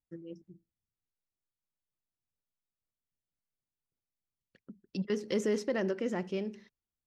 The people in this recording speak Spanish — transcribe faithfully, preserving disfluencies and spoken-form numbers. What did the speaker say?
Y yo es- estoy esperando que saquen